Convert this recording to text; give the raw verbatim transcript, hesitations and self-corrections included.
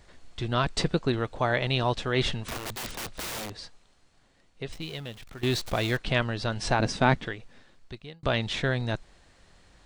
do not typically require any alteration for use. If the image produced by your camera is unsatisfactory, begin by ensuring that